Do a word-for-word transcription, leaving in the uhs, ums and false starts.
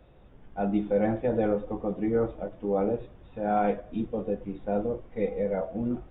A diferencia de los cocodrilos actuales, se ha hipotetizado que era un